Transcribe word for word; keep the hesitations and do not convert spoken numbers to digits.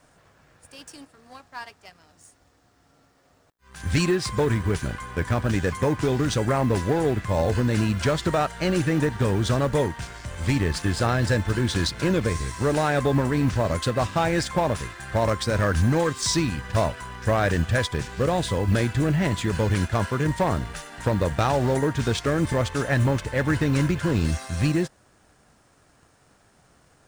Stay tuned for more product demos. Vetus Boat Equipment, the company that boat builders around the world call when they need just about anything that goes on a boat. Vetus designs and produces innovative, reliable marine products of the highest quality, products that are North Sea tough, tried and tested, but also made to enhance your boating comfort and fun. From the bow roller to the stern thruster and most everything in between, Vetus